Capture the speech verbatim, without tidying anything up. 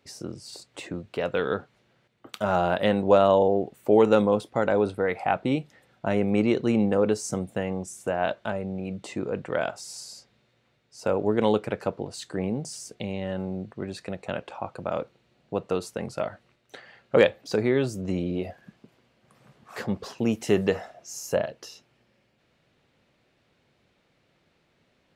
pieces together. Uh, and well, for the most part, I was very happy. I immediately noticed some things that I need to address. So we're going to look at a couple of screens, and we're just going to kind of talk about what those things are. Okay, so here's the completed set.